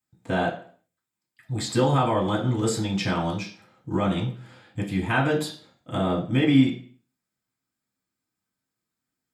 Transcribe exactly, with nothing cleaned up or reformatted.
that we still have our Lenten listening challenge running. If you haven't, uh, maybe